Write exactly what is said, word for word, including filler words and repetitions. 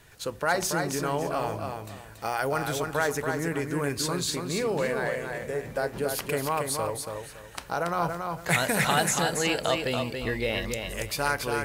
surprising, you know. Um, um, uh, I wanted to surprise the community doing something new, and I, they, that just came up. So I don't know. Constantly upping your game. Exactly.